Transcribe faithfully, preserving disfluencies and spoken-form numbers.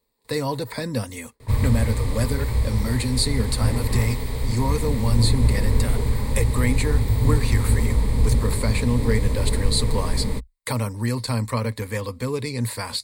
They all depend on you. No matter the weather, emergency, or time of day, you're the ones who get it done. At Grainger, we're here for you with professional-grade industrial supplies. Count on real-time product availability and fast